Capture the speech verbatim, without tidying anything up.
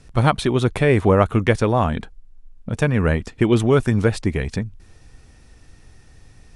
Perhaps it was a cave where I could get a light. At any rate, it was worth investigating.